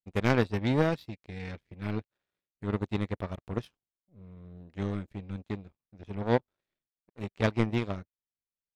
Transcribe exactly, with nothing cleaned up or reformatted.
centenares de vidas y que al final yo creo que tiene que pagar por eso. Yo, en fin, no entiendo. Desde luego, eh, que alguien diga